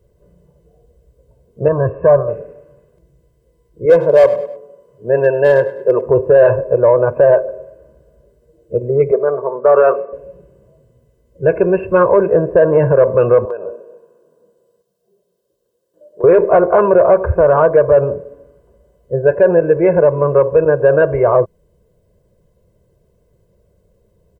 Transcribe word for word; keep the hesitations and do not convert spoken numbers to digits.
من الشر، يهرب من الناس القساة العنفاء اللي يجي منهم ضرر. لكن مش معقول إنسان يهرب من ربنا. ويبقى الأمر أكثر عجبا إذا كان اللي بيهرب من ربنا ده نبي عظيم.